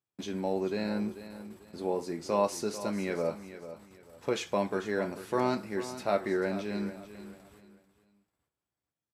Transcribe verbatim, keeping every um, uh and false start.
engine molded in, as well as the exhaust system. You have a push bumper here on the front. Here's the top of your engine.